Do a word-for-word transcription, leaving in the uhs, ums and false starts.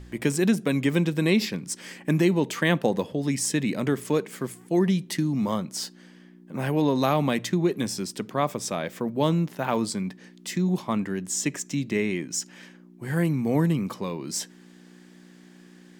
because it has been given to the nations, and they will trample the holy city underfoot for forty-two months. And I will allow my two witnesses to prophesy for one thousand two hundred sixty days, wearing mourning clothes.